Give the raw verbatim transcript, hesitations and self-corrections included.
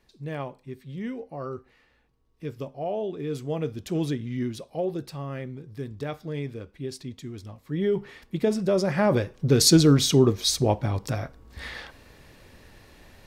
Now, if you are, if the awl is one of the tools that you use all the time, then definitely the P S T two is not for you because it doesn't have it. The scissors sort of swap out that.